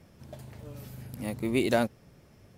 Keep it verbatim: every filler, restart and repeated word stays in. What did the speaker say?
Nha, quý vị đang